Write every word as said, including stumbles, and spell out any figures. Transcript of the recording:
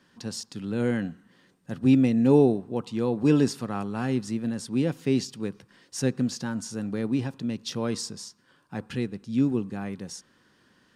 us to learn, that we may know what your will is for our lives, even as we are faced with circumstances and where we have to make choices. I pray that you will guide us.